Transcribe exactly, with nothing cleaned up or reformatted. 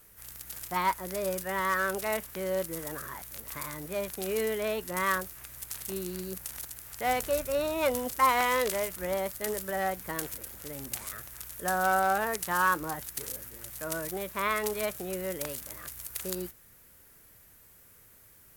Fat the brown girl stood with a knife in hand, just newly ground. She stuck it in Founder's breast, and the blood come trickling down. Lord Thomas stood with a sword in his hand, just newly ground. He